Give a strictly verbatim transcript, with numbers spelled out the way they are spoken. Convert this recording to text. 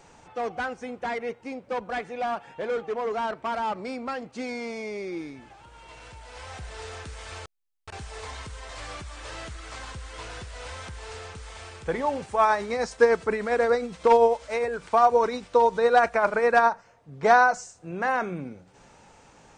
Dancing Tigers, quinto Bryzilla, el último lugar para Mi Manchi. Triunfa en este primer evento el favorito de la carrera, Gas Nam.